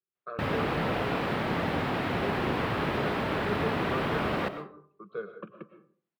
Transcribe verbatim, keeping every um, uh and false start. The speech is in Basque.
Zuten.